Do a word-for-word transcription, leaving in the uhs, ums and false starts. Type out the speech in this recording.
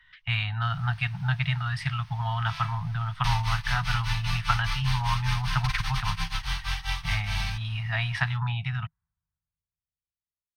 Eh, no, no, no queriendo decirlo como una forma, de una forma marcada, pero mi, mi fanatismo, a mí me gusta mucho Pokémon. Eh, y de ahí salió mi título.